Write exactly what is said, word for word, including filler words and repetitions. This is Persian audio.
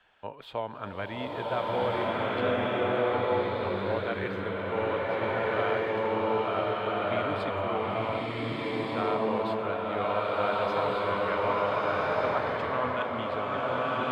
سام انوری درباره ما در استقبال ویروس کرونا در استرالیا و در سراسر جهان و همچنان میزان